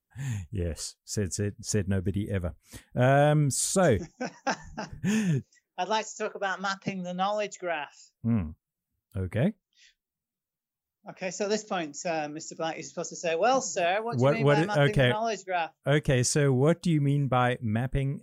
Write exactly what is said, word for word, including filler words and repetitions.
Yes, said said said nobody ever. Um, so, I'd like to talk about mapping the knowledge graph. Mm. Okay. Okay, so at this point, uh, Mister Black, you're supposed to say, "Well, sir, what do you what, mean what, by mapping okay. the knowledge graph?" Okay, so what do you mean by mapping